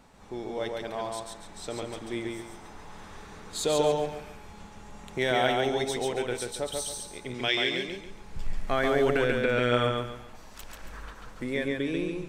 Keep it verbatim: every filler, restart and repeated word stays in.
who I can ask someone to leave. So, yeah, I always order the stuff in my unit. I ordered uh, B and B,